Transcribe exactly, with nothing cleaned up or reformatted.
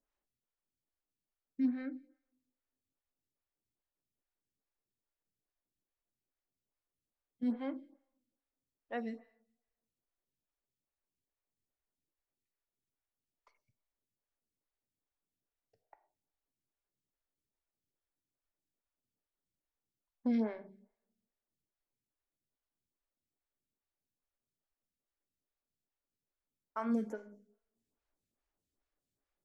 Hı hı. Hı hı. Evet. Hıı. Anladım.